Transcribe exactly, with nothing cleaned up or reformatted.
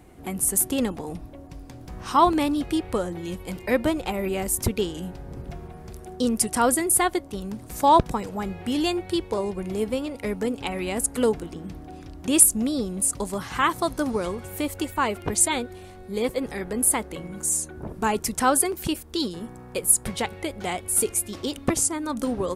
and sustainable. How many people live in urban areas today? In two thousand seventeen, four point one billion people were living in urban areas globally. This means over half of the world, fifty-five percent, live in urban settings. By two thousand fifty, it's projected that sixty-eight percent of the world